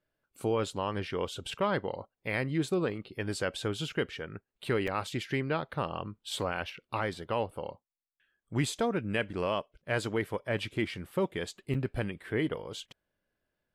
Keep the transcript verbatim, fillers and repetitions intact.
For as long as you're a subscriber and use the link in this episode's description, curiositystream.com slash Isaac Arthur. We started Nebula up as a way for education-focused, independent creators